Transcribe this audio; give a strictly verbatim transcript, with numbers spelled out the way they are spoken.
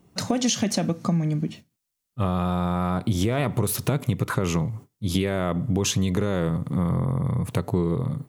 Подходишь хотя бы к кому-нибудь? А, я просто так не подхожу. Я больше не играю э, в такую